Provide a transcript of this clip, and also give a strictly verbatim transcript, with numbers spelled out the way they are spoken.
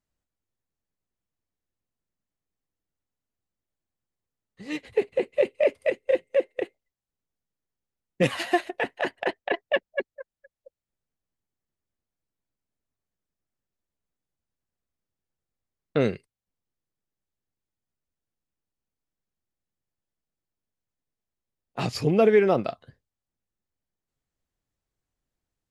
うん。あ、そんなレベルなんだ。